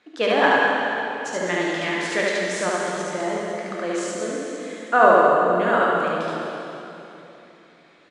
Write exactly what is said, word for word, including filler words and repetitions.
Get up, said Manicamp, stretching himself in his bed complacently. Oh, no, thank you.